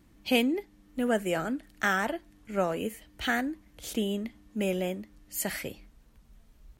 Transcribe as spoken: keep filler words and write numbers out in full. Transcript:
Hyn, newyddion, ar, roedd, pan, llun, melyn, sychu.